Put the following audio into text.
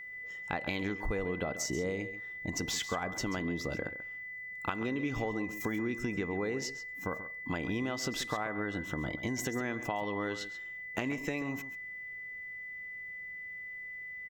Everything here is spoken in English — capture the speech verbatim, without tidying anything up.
at andrew coelho dot c a and subscribe to my newsletter. I'm going to be holding free weekly giveaways for my email subscribers and for my Instagram followers. Anything